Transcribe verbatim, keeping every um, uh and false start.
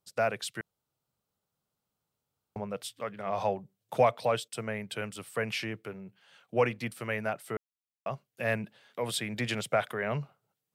that experience. Someone that's, you know, I hold quite close to me in terms of friendship and what he did for me in that first year. And obviously Indigenous background,